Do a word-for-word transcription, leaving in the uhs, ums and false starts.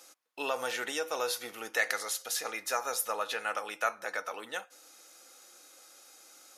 La majoria de les biblioteques especialitzades de la Generalitat de Catalunya